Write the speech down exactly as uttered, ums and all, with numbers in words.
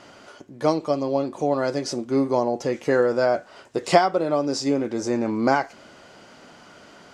gunk on the one corner. I think some Goo Gone will take care of that. The cabinet on this unit is in immaculate